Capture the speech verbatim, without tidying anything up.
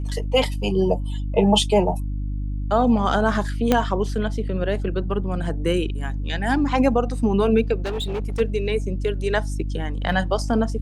تخفي المشكلة. اه ما انا هخفيها، هبص لنفسي في المرايه في البيت برضو وانا هتضايق يعني. يعني اهم حاجه برضو في موضوع الميك اب ده مش ان انت ترضي الناس، انت ترضي نفسك. يعني انا باصه لنفسي